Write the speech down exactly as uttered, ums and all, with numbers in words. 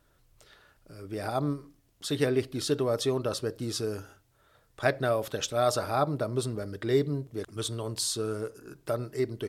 Wir haben sicherlich die Situation, dass wir diese Partner auf der Straße haben, da müssen wir mit leben. Wir müssen uns äh, dann eben durch